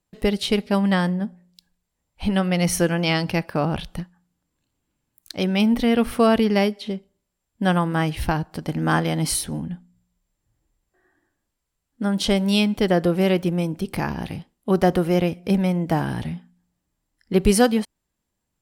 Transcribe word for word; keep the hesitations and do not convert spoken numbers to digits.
per circa un anno e non me ne sono neanche accorta. E mentre ero fuori legge non ho mai fatto del male a nessuno. Non c'è niente da dover dimenticare o da dover emendare. L'episodio